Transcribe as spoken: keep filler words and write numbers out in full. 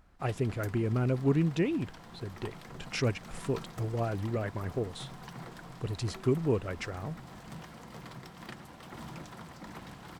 "I think I be a man of wood indeed," said Dick, "to trudge afoot a while you ride my horse. But it is good wood, I trow."